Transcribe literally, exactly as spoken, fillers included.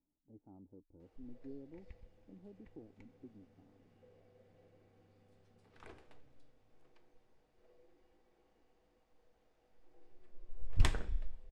They found her person agreeable and her deportment dignified.